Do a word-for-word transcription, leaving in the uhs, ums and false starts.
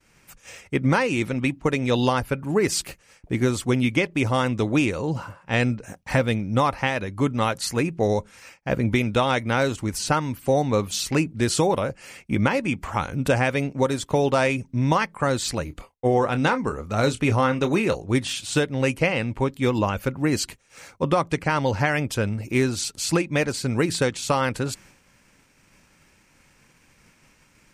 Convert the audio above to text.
It may even be putting your life at risk, because when you get behind the wheel and having not had a good night's sleep or having been diagnosed with some form of sleep disorder, you may be prone to having what is called a microsleep, or a number of those behind the wheel, which certainly can put your life at risk. Well, Doctor Carmel Harrington is sleep medicine research scientist